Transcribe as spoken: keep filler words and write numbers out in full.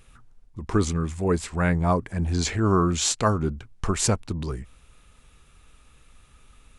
The prisoner's voice rang out, and his hearers started perceptibly.